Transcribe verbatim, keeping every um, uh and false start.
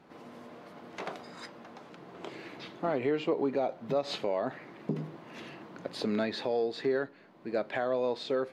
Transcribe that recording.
Alright, here's what we got thus far. Got some nice holes here. We got parallel surface.